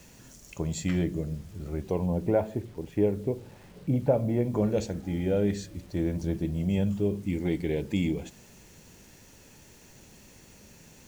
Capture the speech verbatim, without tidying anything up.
coincide con el retorno a clases, por cierto, y también con las actividades este, de entretenimiento y recreativas.